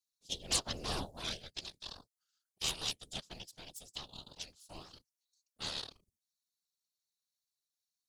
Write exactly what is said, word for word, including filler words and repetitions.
you never know where you're going to go. And like the different experiences that will inform um,